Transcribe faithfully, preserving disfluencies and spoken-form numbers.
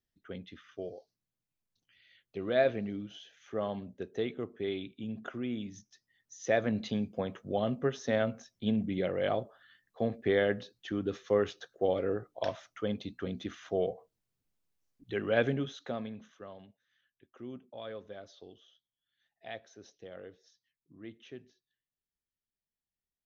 twenty-four. The revenues from the take-or-pay increased seventeen point one percent in B R L compared to the first quarter of twenty twenty-four. The revenues coming from the crude oil vessels access tariffs reached